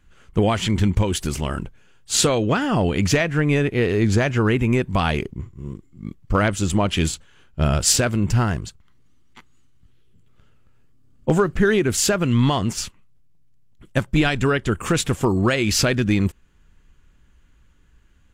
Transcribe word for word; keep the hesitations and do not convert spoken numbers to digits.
the Washington Post has learned. So, wow, exaggerating it, exaggerating it by perhaps as much as uh, seven times. Over a period of seven months, F B I Director Christopher Wray cited the